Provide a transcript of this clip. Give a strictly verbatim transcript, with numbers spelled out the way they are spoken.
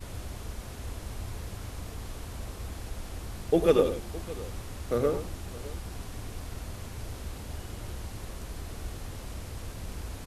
O kadar. O kadar. Hı hı.